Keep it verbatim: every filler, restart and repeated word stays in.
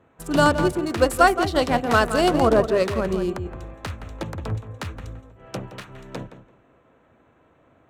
محصولات میتونید به سایت شرکت مزرعه مراجعه کنید.